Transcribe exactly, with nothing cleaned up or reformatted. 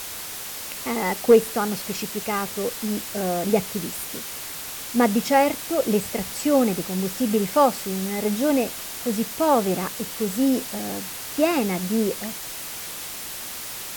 Eh, questo hanno specificato i, eh, gli attivisti. Ma di certo l'estrazione di combustibili fossili in una regione così povera e così eh, piena di eh,